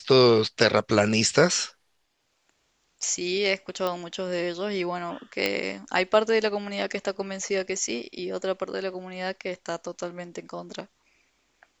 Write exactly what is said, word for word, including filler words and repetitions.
estos terraplanistas. Sí, he escuchado muchos de ellos y bueno, que hay parte de la comunidad que está convencida que sí y otra parte de la comunidad que está totalmente en contra.